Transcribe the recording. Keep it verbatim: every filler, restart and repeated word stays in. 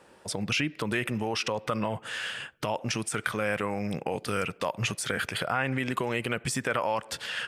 also unterschreibt und irgendwo steht dann noch Datenschutzerklärung oder datenschutzrechtliche Einwilligung, irgendetwas in dieser Art,